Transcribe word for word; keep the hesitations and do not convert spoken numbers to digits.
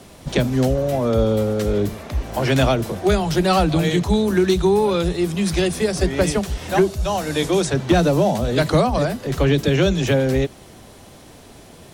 camions, euh, en général quoi. Ouais, en général. Donc oui. Du coup, le Lego euh, est venu se greffer à cette oui. passion. Non le... non, le Lego, c'est bien d'avant. D'accord. Et, ouais. et quand j'étais jeune, j'avais